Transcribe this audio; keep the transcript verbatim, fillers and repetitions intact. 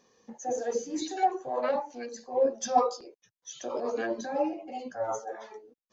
Це зросійщена форма фінського «джокі», що означає «ріка» взагалі.